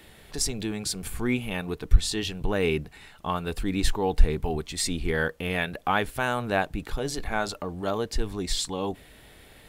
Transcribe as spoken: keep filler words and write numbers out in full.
Practicing doing some freehand with the precision blade on the three D scroll table, which you see here, and I found that because it has a relatively slow